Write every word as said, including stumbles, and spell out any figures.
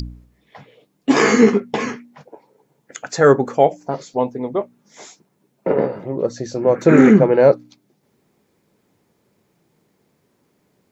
A terrible cough, that's one thing I've got. I see some artillery coming out.